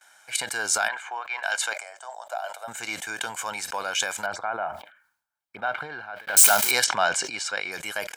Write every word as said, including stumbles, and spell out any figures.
Ich stellte sein Vorgehen als Vergeltung unter anderem für die Tötung von Hisbollah-Chef Nasrallah. Im April hatte das Land erstmals Israel direkt